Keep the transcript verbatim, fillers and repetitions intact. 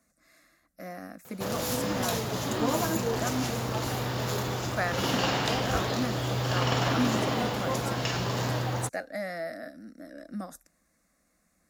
Eh, för det är också där den själv alla människor kan ställa, eh, mat